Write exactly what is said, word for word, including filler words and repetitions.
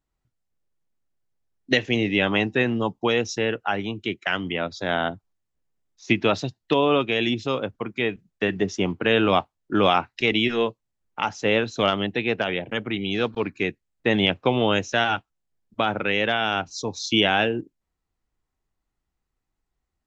Definitivamente no puede ser alguien que cambia. O sea, si tú haces todo lo que él hizo es porque desde siempre lo has, lo has querido hacer, solamente que te habías reprimido porque tenías como esa barrera social